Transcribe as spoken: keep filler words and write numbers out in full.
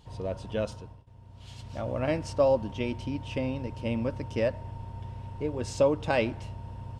So that's adjusted. Now when I installed the J T chain that came with the kit, it was so tight